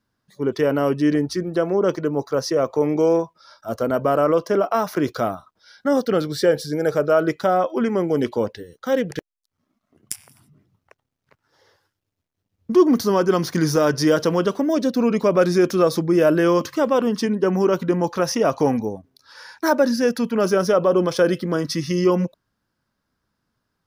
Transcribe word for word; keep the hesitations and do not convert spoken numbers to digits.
kuletea yanayojiri nchini Jamhuri ya Kidemokrasia ya Kongo hata na bara lote la Afrika. Na tunazigusia nchi zingine kadhalika ulimwenguni kote. Karibu. Ndugu mtazamaji na msikilizaji, acha moja kwa moja turudi kwa habari zetu za asubuhi ya leo, tukiwa bado nchini Jamhuri ya Kidemokrasia ya Kongo. Na habari zetu tunazianzia bado mashariki mwa nchi hiyo.